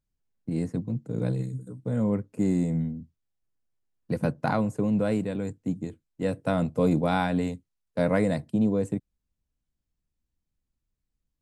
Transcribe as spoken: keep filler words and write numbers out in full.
Y ese punto igual es bueno porque mm, le faltaba un segundo aire a los stickers. Ya estaban todos iguales. Agarrar una skin y puede ser